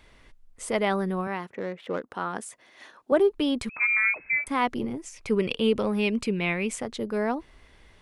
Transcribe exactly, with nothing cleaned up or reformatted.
said Eleanor after a short pause. Would it be to happiness to enable him to marry such a girl?